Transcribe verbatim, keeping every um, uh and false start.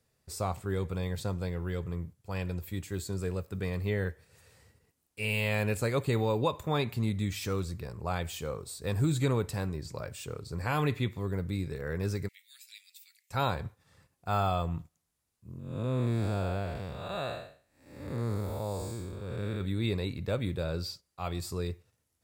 a soft reopening or something, a reopening planned in the future as soon as they lift the ban here. And it's like, okay, well, at what point can you do shows again, live shows? And who's going to attend these live shows? And how many people are going to be there? And is it going to be worth anyone's fucking time? Um, W W E and A E W does, obviously.